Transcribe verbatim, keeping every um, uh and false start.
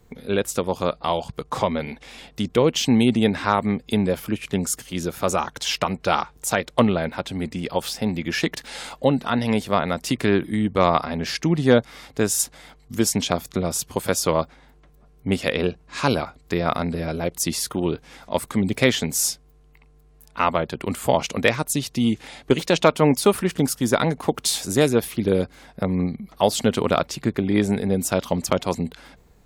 letzte Woche auch bekommen. Die deutschen Medien haben in der Flüchtlingskrise versagt, stand da. Zeit Online hatte mir die aufs Handy geschickt und anhängig war ein Artikel über eine Studie des Wissenschaftlers Professor Michael Haller, der an der Leipzig School of Communications arbeitet und forscht. Und er hat sich die Berichterstattung zur Flüchtlingskrise angeguckt, sehr, sehr viele ähm, Ausschnitte oder Artikel gelesen in den Zeitraum zweitausend